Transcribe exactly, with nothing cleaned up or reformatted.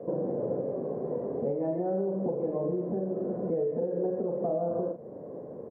Engañados porque nos dicen que tres metros para abajo